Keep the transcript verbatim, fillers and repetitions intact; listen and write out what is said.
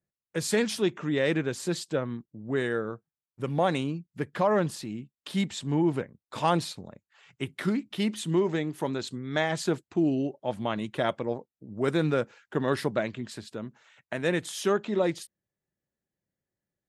essentially created a system where the money, the currency, keeps moving constantly. It ke- keeps moving from this massive pool of money, capital, within the commercial banking system, and then it circulates